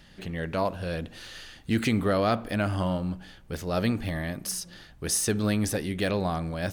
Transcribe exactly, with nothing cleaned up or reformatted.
In your adulthood, you can grow up in a home with loving parents, with siblings that you get along with,